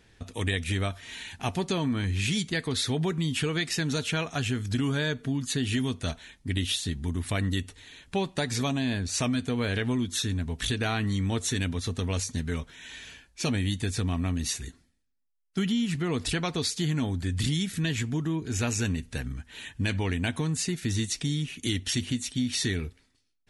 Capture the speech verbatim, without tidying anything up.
odjak živa. A potom žít jako svobodný člověk jsem začal až v druhé půlce života, když si budu fandit, po takzvané sametové revoluci nebo předání moci, nebo co to vlastně bylo. Sami víte, co mám na mysli. Tudíž bylo třeba to stihnout dřív, než budu za zenitem, neboli na konci fyzických i psychických sil.